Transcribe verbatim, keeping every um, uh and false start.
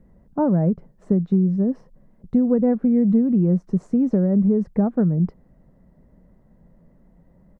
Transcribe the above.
"All right," said Jesus. "Do whatever your duty is to Caesar and his government."